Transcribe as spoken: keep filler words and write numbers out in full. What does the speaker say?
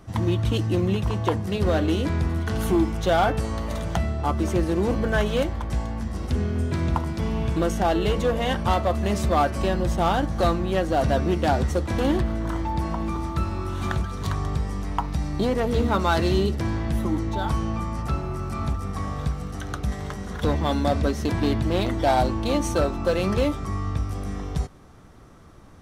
मीठी इमली की चटनी वाली फ्रूट चाट। आप इसे जरूर बनाइए। मसाले जो हैं आप अपने स्वाद के अनुसार कम या ज्यादा भी डाल सकते हैं। ये रही हमारी फ्रूट चाट। तो हम अब इसे प्लेट में डाल के सर्व करेंगे।